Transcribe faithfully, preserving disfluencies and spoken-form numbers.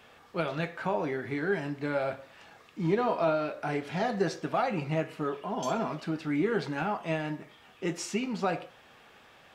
Well, Nick Collier here, and uh, you know, uh, I've had this dividing head for, oh, I don't know, two or three years now, and it seems like